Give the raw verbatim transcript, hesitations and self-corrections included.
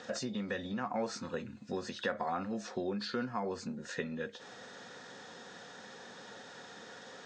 Das sieht den Berliner Außenring, wo sich der Bahnhof Hohenschönhausen befindet.